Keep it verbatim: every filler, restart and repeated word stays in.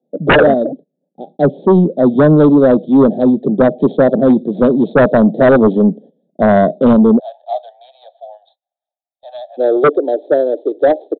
But uh, I see a young lady like you and how you conduct yourself and how you present yourself on television uh, and in other media forms. And I, and I look at my son and I say, that's the